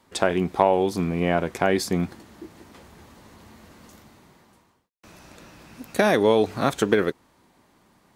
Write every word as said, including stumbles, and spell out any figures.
rotating poles and the outer casing. Okay, well, after a bit of a